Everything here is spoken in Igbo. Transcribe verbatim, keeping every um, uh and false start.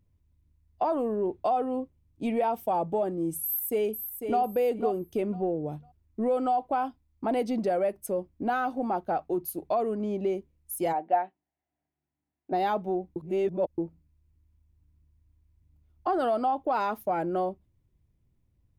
Ọ rụrụ ọrụ iri afọ abụọ na ise n'ọba ego nke mba ụwa, ruo n'ọkwa Managing Director na-ahụ maka otu ọrụ niile si aga na ya bụ ebe ọrụ. Ọ nọrọ n'ọkwa a afọ anọ.